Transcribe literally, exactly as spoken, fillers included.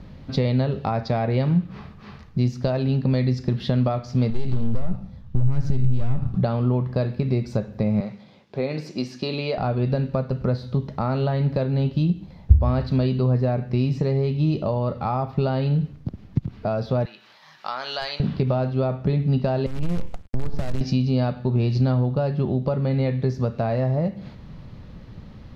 Channel आचार्यम, जिसका link मैं description box में दे दूँगा, वहाँ से भी आप डाउनलोड करके देख सकते हैं। फ्रेंड्स, इसके लिए आवेदन पत्र प्रस्तुत ऑनलाइन करने की पाँच मई दो हज़ार तेईस रहेगी और ऑफलाइन सॉरी ऑनलाइन के बाद जो आप प्रिंट निकालेंगे वो सारी चीज़ें आपको भेजना होगा जो ऊपर मैंने एड्रेस बताया है।